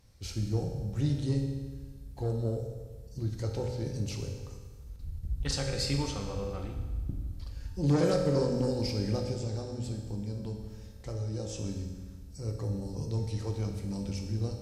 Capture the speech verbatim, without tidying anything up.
Su yo brille como Luis catorce en su época. ¿Es agresivo Salvador Dalí? Lo era, pero no lo soy. Gracias a Galo me estoy poniendo, cada día soy eh, como Don Quijote al final de su vida.